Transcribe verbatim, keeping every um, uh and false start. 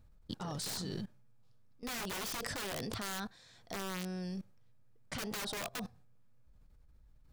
哦，是。那有一些客人他嗯看到说哦，